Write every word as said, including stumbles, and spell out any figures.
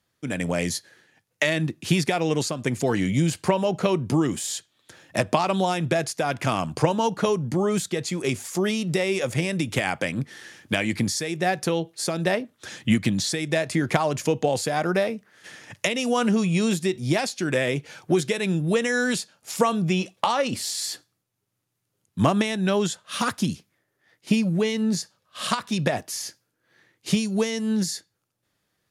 anyways. And he's got a little something for you. Use promo code Bruce at bottom line bets dot com. Promo code Bruce gets you a free day of handicapping. Now, you can save that till Sunday. You can save that to your college football Saturday. Anyone who used it yesterday was getting winners from the ice. My man knows hockey. He wins hockey bets. He wins